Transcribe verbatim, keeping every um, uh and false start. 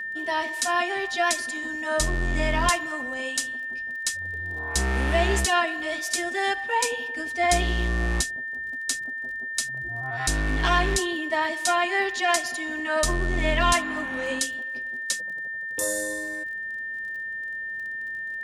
That fire just to know that I'm awake. Raise darkness till the break of day. I need that fire just to know that I'm awake.